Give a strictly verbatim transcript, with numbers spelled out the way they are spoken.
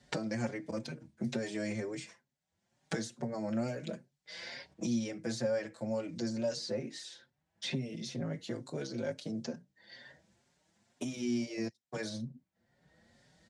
maratón de Harry Potter. Entonces yo dije, uy, pues pongámonos a verla. Y empecé a ver como desde las seis, si, si no me equivoco, desde la quinta. Y después